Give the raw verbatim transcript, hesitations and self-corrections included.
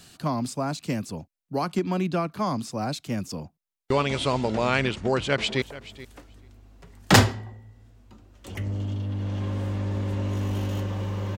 com slash cancel. rocketmoney.com slash cancel. Joining us on the line is Boris Epshteyn. Epshteyn.